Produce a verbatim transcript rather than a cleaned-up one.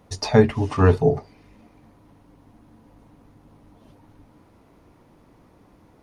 is total drivel.